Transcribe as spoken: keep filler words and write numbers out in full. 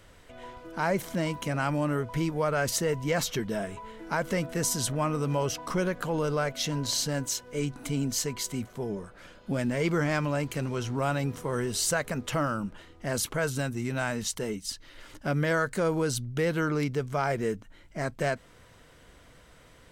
I think, and I want to repeat what I said yesterday, I think this is one of the most critical elections since eighteen sixty-four, when Abraham Lincoln was running for his second term as President of the United States. America was bitterly divided at that